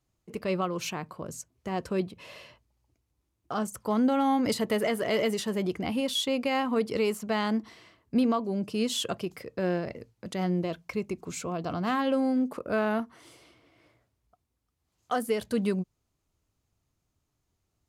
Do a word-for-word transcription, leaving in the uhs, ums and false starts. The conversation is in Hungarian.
politikai valósághoz. Tehát, hogy azt gondolom, és hát ez, ez, ez is az egyik nehézsége, hogy részben mi magunk is, akik ö, genderkritikus oldalon állunk, ö, azért tudjuk